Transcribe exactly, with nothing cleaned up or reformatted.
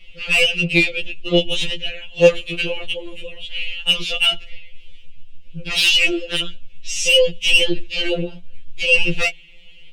Men Gud då och så vidare. Har du förklarat honom för oss? Alltså att bekänna sin tilltro till